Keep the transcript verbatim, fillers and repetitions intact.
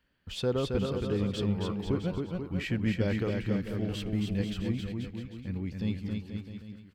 Set up and updating some of our equipment. We should be back up to full speed next week, and we thank you.